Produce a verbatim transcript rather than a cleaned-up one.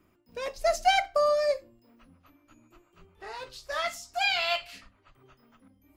Fetch the stick, boy! Fetch the stick!